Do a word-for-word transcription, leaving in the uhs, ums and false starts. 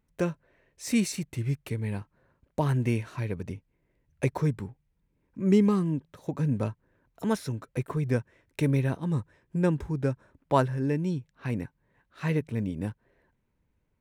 ꯇ ꯁꯤ C T V camera ꯄꯥꯟꯗꯦ ꯍꯥꯏꯔꯕꯗꯤ ꯑꯩꯈꯣꯏꯕꯨ ꯃꯤꯃꯥꯡ ꯊꯣꯛꯍꯟꯕ ꯑꯃꯁꯨꯡ ꯑꯩꯈꯣꯏꯗ ꯀꯦꯃꯦꯔꯥ ꯑꯃ ꯅꯝꯐꯨꯗ ꯄꯥꯜꯍꯜꯂꯅꯤ ꯍꯥꯏꯅ ꯍꯥꯏꯔꯛꯂꯅꯤꯅ